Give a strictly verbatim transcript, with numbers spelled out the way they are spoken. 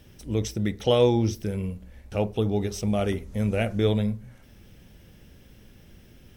looks to be closed, and hopefully we'll get somebody in that building.